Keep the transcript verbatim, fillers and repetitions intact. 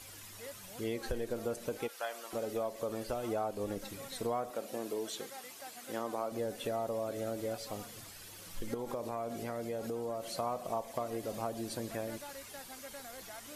ये एक से लेकर दस तक के प्राइम नंबर है जो आपको हमेशा याद होने चाहिए। शुरुआत करते हैं दो से। यहाँ भाग गया चार बार, यहाँ गया सात, फिर दो का भाग यहाँ गया दो बार, सात आपका एक अभाज्य संख्या है।